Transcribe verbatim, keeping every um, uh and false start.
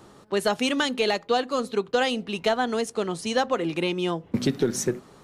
pues afirman que la actual constructora implicada no es conocida por el gremio. Quito el set